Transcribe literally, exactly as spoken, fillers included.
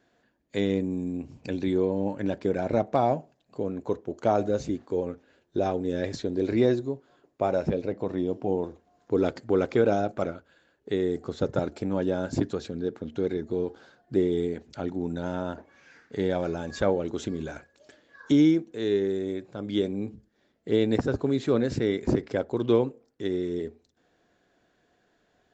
en el río, en la quebrada Rapao, con Corpo Caldas y con la unidad de gestión del riesgo para hacer el recorrido por, por, la, por la quebrada para eh, constatar que no haya situación de pronto de riesgo de alguna eh, avalancha o algo similar. Y eh, también en estas comisiones se, se acordó eh,